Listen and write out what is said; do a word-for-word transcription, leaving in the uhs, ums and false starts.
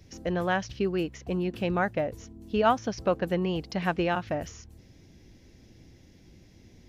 in the last few weeks in U K markets. He also spoke of the need to have the office